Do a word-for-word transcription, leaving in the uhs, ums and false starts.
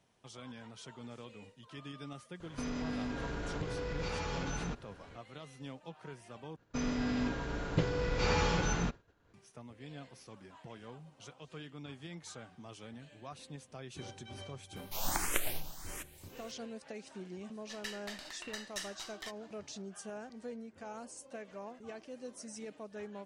Marzenie naszego narodu. I kiedy jedenastego listopada rozpoczęła się pierwsza wojna światowa, a wraz z nią okres zaboru, stanowienia o sobie, pojął, że oto jego największe marzenie właśnie staje się rzeczywistością. To, że my w tej chwili możemy świętować taką rocznicę, wynika z tego, jakie decyzje podejmował